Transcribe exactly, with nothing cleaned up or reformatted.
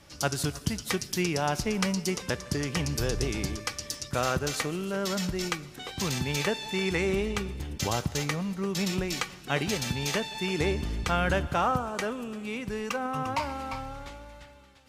அது சுற்றி சுற்றி ஆசை நெஞ்சை தட்டுகின்றதே. காதல் சொல்ல வந்தே உன்னிடத்திலே, வார்த்தை ஒன்றுமில்லை அடி என்னிடத்திலே. அட காதல் இதுதான்.